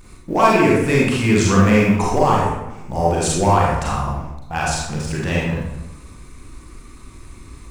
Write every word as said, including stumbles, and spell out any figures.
Why do you think he has remained quiet all this while, Tom? Asked Mister Damon.